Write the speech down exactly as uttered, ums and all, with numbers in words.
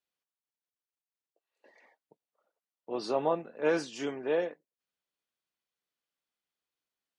O zaman ez cümle